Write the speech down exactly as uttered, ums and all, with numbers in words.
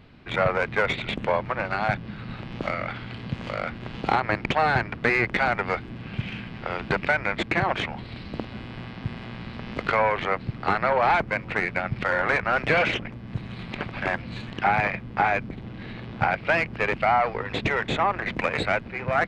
out of that Justice Department, and I, uh, uh, I'm inclined to be a kind of a, a defendant's counsel, because uh, I know I've been treated unfairly and unjustly, and I, I, I think that if I were in Stuart Saunders' place, I'd feel like